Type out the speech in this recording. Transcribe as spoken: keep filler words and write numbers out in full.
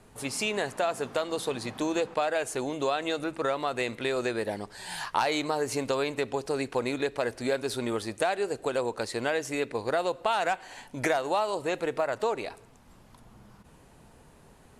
La oficina está aceptando solicitudes para el segundo año del programa de empleo de verano. Hay más de ciento veinte puestos disponibles para estudiantes universitarios, de escuelas vocacionales y de posgrado para graduados de preparatoria.